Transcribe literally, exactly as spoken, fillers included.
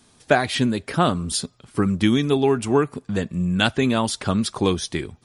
satisfaction that comes from doing the Lord's work that nothing else comes close to.